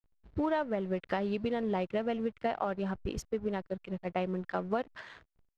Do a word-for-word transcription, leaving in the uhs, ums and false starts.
पूरा वेलवेट का है, ये भी ना लाइक्रा वेलवेट का है और यहाँ पे इस पे भी ना करके रखा डायमंड का वर्क।